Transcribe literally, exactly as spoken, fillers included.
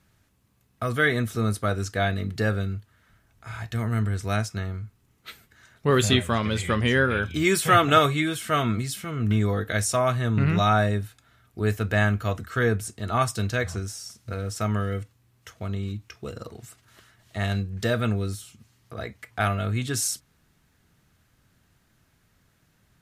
I was very influenced by this guy named Devin. I don't remember his last name. Where was he from? Is from here? Or? He was from no. He was from. He's from New York. I saw him mm-hmm. live with a band called the Cribs in Austin, Texas, uh, summer of twenty twelve. And Devin was like, I don't know. He just